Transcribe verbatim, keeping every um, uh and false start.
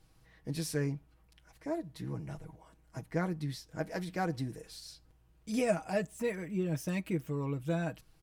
and just say, I've got to do another one. I've got to do, I've, I've just got to do this. Yeah, I think, you know, thank you for all of that.